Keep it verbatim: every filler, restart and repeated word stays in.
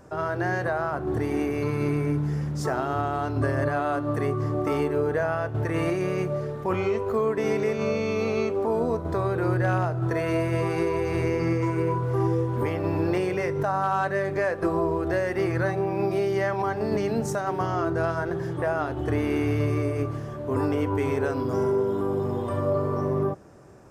രാത്രി ശാന്തരാത്രി തിരുരാത്രി പുൽക്കുടിലിൽ പൂത്തൊരു രാത്രി വിണ്ണിലെ താരകദൂതരിറങ്ങിയ മണ്ണിൻ സമാധാന രാത്രി ഉണ്ണി പിറന്നു.